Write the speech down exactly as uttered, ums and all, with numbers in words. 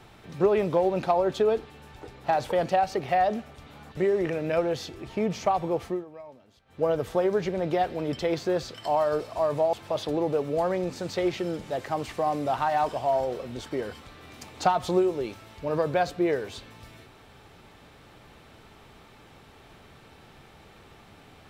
Brilliant golden color to it. Has fantastic head. Beer, you're going to notice huge tropical fruit aromas. One of the flavors you're going to get when you taste this are Arvals plus a little bit warming sensation that comes from the high alcohol of this beer. Topsalutely, one of our best beers.